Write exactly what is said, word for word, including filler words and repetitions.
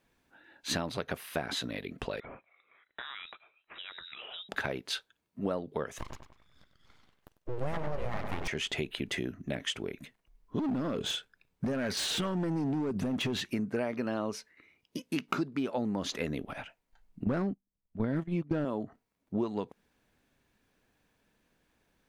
Sounds like a fascinating place. Kites, well worth it. Where will your adventures take you to next week? Who knows? There are so many new adventures in Dragon Isles, it could be almost anywhere. Well, wherever you go, we'll look.